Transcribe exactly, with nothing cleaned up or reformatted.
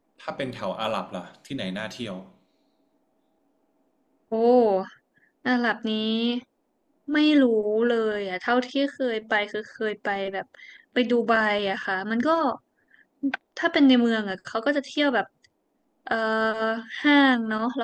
ถ้าเป็นแถวอาหรับล่ะที่ไหนน่าเที่ยวโอ้อาหรับนี้ไม่รู้เลยอ่ะเท่าที่เคยไปคือเคยไปแบบไปดูไบอะค่ะมันก็ถ้าเป็นในเมืองอะเขาก็จะเที่ยวแบบเอ่อห้างเนาะ